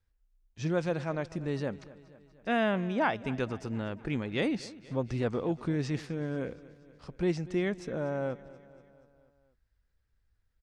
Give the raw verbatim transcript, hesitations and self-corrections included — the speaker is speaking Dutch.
Zullen wij verder gaan naar Team D S M? Um, ja, ik denk dat dat een uh, prima idee is. Want die hebben ook uh, zich uh, gepresenteerd. Uh,